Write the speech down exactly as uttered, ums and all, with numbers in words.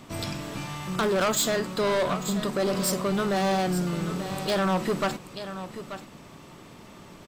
Allora ho scelto appunto quelle che secondo me mh, erano più, par- erano più par-